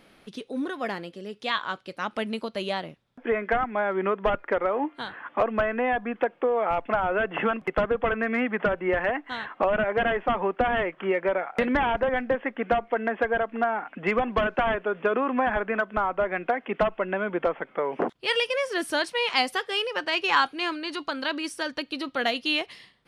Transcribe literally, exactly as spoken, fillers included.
कि उम्र बढ़ाने के लिए क्या आप किताब पढ़ने को तैयार है? प्रियंका, मैं विनोद बात कर रहा हूँ। हाँ। और मैंने अभी तक तो अपना आधा जीवन किताबें पढ़ने में ही बिता दिया है। हाँ। और अगर ऐसा होता है कि अगर दिन में आधे घंटे से किताब पढ़ने से अगर अपना जीवन बढ़ता है तो जरूर मैं हर दिन अपना आधा घंटा किताब पढ़ने में बिता सकता हूँ। यार लेकिन इस रिसर्च में ऐसा कहीं नहीं बताया कि आपने हमने जो पंद्रह बीस साल तक की जो पढ़ाई की है